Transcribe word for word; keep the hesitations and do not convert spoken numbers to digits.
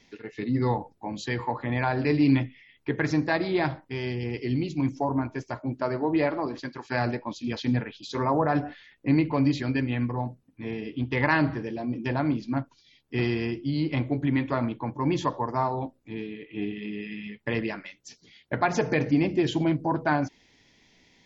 el referido Consejo General del I N E, que presentaría eh, el mismo informe ante esta Junta de Gobierno del Centro Federal de Conciliación y Registro Laboral en mi condición de miembro eh, integrante de la, de la misma eh, y en cumplimiento a mi compromiso acordado eh, eh, previamente. Me parece pertinente y de suma importancia